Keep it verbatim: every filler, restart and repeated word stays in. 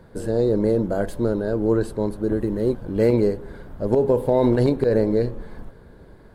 हैं या main batsman है वो रिस्पॉन्सिबिलिटी नहीं लेंगे, वो परफॉर्म नहीं करेंगे